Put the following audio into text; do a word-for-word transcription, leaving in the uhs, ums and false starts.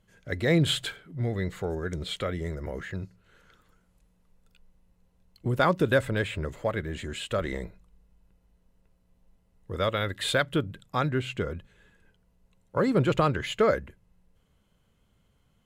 against moving forward and studying the motion, without the definition of what it is you're studying, without an accepted, understood, or even just understood